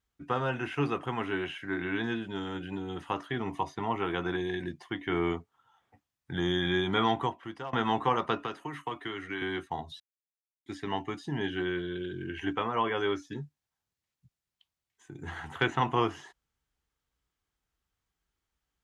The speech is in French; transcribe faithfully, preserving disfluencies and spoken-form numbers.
Pas mal de choses. Après moi j'ai je suis le l'aîné d'une d'une fratrie, donc forcément j'ai regardé les les trucs, heu, les les même encore plus tard, même encore la Patte Patrouille, je crois que je l'ai enfin spécialement petit, mais j'ai je l'ai pas mal regardé aussi. C'est très sympa aussi.